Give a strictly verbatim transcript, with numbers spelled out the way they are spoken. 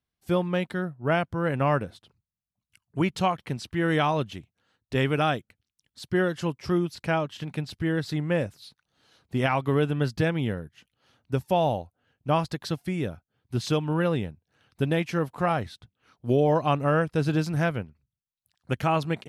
filmmaker, rapper, and artist. We talked conspiriology, David Icke, spiritual truths couched in conspiracy myths, the algorithm as demiurge, the fall, Gnostic Sophia, the Silmarillion, the nature of Christ, war on earth as it is in heaven, the cosmic